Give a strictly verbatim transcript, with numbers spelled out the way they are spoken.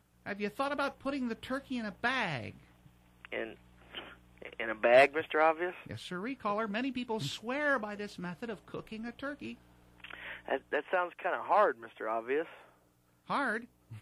Have you thought about putting the turkey in a bag? In in a bag, Mister Obvious? Yes, sir, caller. Many people swear by this method of cooking a turkey. That, that sounds kind of hard, Mister Obvious. Hard?